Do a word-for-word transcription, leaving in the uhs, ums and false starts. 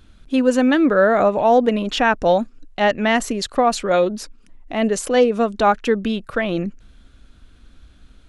He was a member of Albany Chapel at Massey's Crossroads and a slave of Doctor B. Crane.